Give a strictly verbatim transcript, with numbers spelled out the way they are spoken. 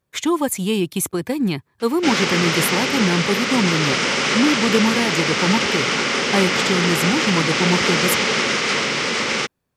Якщо у вас є якісь питання, ви можете надіслати нам повідомлення. Ми будемо раді допомогти. А якщо не зможемо допомогти без